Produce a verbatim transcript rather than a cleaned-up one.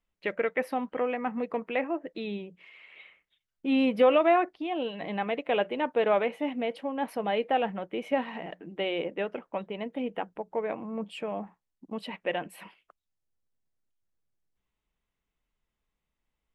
Yo creo que son problemas muy complejos y, y yo lo veo aquí en, en América Latina, pero a veces me echo una asomadita a las noticias eh, de, de otros continentes y tampoco veo mucho, mucha esperanza.